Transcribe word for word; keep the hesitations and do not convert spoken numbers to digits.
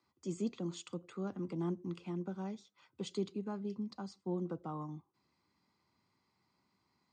Die Siedlungsstruktur im genannten Kernbereich besteht überwiegend aus Wohnbebauung.